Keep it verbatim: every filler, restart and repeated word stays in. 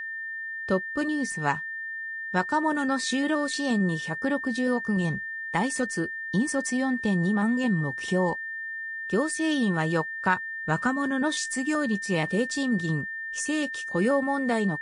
トップニュースは、若者の就労支援にひゃくろくじゅうおくえん、大卒、引率 よんてんにまんえん目標。行政院はよっか、若者の失業率や低賃金、非正規雇用問題の